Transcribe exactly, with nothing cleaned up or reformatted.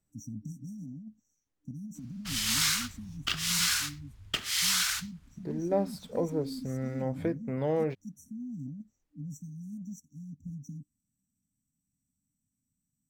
to say, but now, The Last of Us. En fait, non. j-